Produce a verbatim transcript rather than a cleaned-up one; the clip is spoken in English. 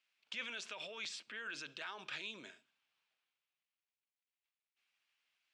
given us the Holy Spirit as a down payment.